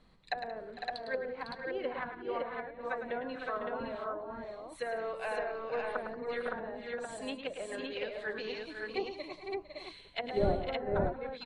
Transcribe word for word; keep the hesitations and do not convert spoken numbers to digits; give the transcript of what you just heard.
um, really happy to have you on here because I've known you for a while. So, uh, we're friends. You're going to sneak an interview for me. and, yeah, and, and yeah.